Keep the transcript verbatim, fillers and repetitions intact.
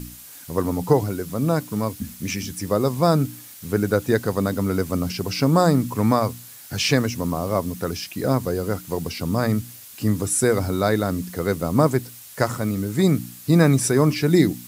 אבל במקור הלבנה, כלומר מישהי שצבעה לבן, ולדעתי הכוונה גם ללבנה שבשמיים, כלומר השמש במערב נוטה לשקיעה והירח כבר בשמיים, כי מבשר הלילה המתקרב והמוות, כך אני מבין, הנה הניסיון שלי הוא.